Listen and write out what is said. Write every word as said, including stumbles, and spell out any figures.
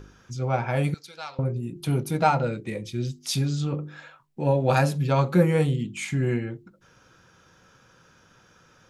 之外，还有一个最大的问题，就是最大的点，其实其实是我我还是比较更愿意去